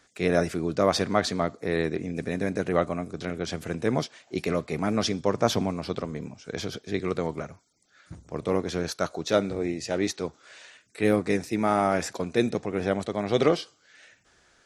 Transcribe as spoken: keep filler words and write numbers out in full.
que la dificultad va a ser máxima eh, independientemente del rival con el que nos enfrentemos y que lo que más nos importa somos nosotros mismos. Eso sí que lo tengo claro. Por todo lo que se está escuchando y se ha visto, creo que encima es contentos porque les hayamos tocado nosotros,